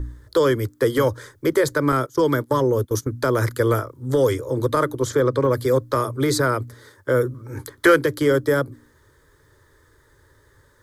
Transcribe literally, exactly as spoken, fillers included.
toimitte jo. Miten tämä Suomen valloitus nyt tällä hetkellä voi? Onko tarkoitus vielä todellakin ottaa lisää ö, työntekijöitä ja